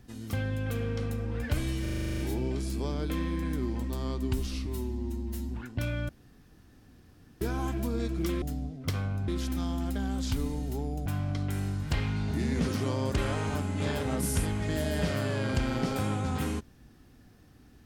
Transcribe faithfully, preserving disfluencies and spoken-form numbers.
Узвалил на душу, як би криш на мяжу, и жора мне на смерть.